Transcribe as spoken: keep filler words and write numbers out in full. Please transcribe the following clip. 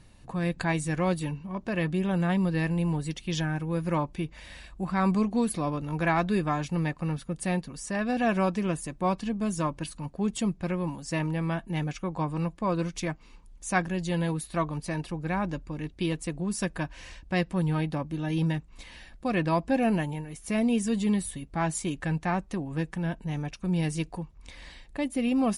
koje je Kaiser rođen, opera je bila najmoderniji muzički žanr u Evropi. U Hamburgu, slobodnom gradu i važnom ekonomskom centru severa, rodila se potreba za operskom kućom, prvom u zemljama nemačkog govornog područja. Sagrađena je u strogom centru grada, pored pijace gusaka, pa je po njoj dobila ime. Pored opera, na njenoj sceni izvođene su i pasije i kantate uvek na nemačkom jeziku. Kaiser imao